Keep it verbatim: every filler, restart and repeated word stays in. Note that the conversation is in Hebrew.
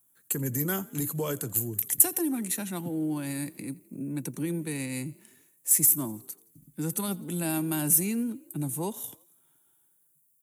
כמדינה לקבוע את הגבול. קצת אני מרגישה שאנחנו מדברים בסיסמאות. זאת אומרת, למאזין הנבוך,